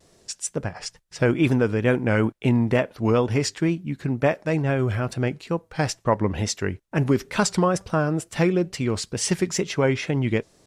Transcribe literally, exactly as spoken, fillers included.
It's the best. So even though they don't know in-depth world history, you can bet they know how to make your pest problem history. And with customized plans tailored to your specific situation, you get